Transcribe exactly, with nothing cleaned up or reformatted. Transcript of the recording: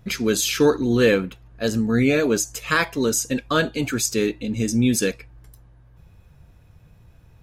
marriage was short-lived, as Maria was tactless and uninterested in his music.